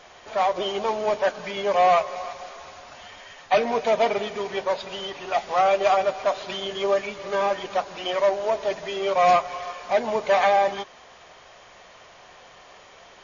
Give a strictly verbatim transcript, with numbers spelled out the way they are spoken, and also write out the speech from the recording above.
تعظيما وتكبيرا. المتفرد بتصريف الأحوال على التفصيل والإجمال تقديرا وتدبيرا. المتعالي